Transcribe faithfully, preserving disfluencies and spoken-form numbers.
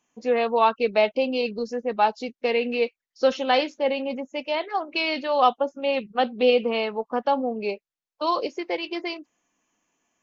जो है वो आके बैठेंगे, एक दूसरे से बातचीत करेंगे, सोशलाइज करेंगे, जिससे क्या है ना उनके जो आपस में मतभेद है वो खत्म होंगे। तो इसी तरीके से